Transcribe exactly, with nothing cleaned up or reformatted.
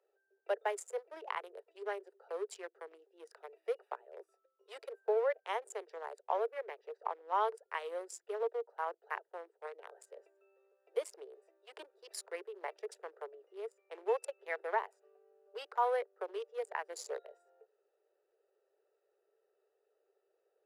But by simply adding a few lines of code to your Prometheus config files, you can forward and centralize all of your metrics on Logs dot I O's scalable cloud platform for analysis. This means you can keep scraping metrics from Prometheus and we'll take care of the rest. We call it Prometheus as a Service.